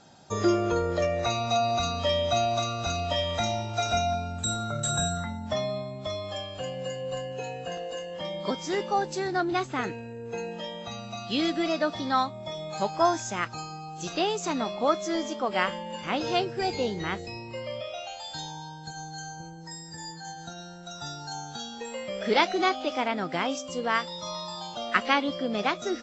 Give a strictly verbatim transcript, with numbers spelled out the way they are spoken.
ご通行中の皆さん、夕暮れ時の歩行者、自転車の交通事故が大変増えています。暗くなってからの外出は、明るく目立つ